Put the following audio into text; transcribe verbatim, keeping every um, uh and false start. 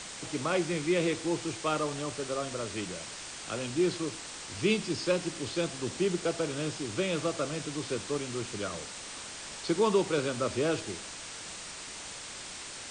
que mais envia recursos para a União Federal em Brasília. Além disso, vinte e sete por cento do P I B catarinense vem exatamente do setor industrial. Segundo o presidente da Fiesp,